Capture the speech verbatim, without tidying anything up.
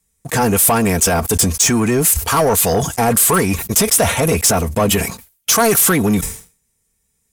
kind of finance app that's intuitive, powerful, ad-free, and takes the headaches out of budgeting. Try it free when you